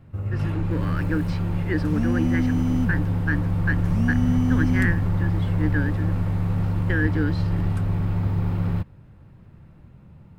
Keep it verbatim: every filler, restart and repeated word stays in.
就是如果有情绪的时候，我就会一直在想怎么办怎么办怎么办怎么办。那我现在就是学的就是习得就是